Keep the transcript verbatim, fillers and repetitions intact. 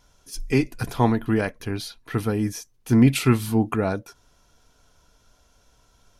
Its eight atomic reactors provide Dmitrovgrad.